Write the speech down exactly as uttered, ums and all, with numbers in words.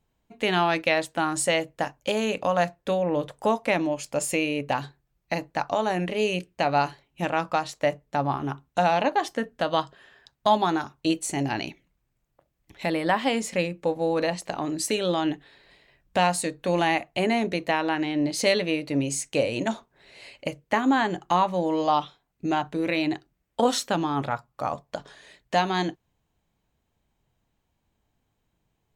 Pointtina oikeastaan se, että ei ole tullut kokemusta siitä, että olen riittävä ja rakastettavana, ää, rakastettava omana itsenäni. Eli läheisriippuvuudesta on silloin päässyt tulee enempi tällainen selviytymiskeino, että tämän avulla mä pyrin ostamaan rakkautta. Tämän